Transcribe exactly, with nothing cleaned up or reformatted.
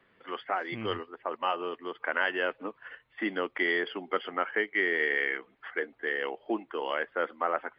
los sádicos, mm. los desalmados, los canallas, ¿no? Sino que es un personaje que, frente o junto a esas malas acciones